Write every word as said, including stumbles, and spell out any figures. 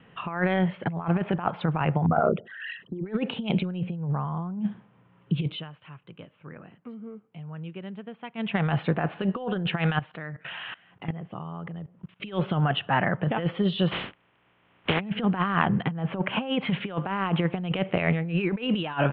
hardest, and a lot of it's about survival mode. You really can't do anything wrong. You just have to get through it. Mm-hmm. And when you get into the second trimester, that's the golden trimester, and it's all going to feel so much better. But yep. this is just, you're going to feel bad, and it's okay to feel bad. You're going to get there, and you're going to get your baby out of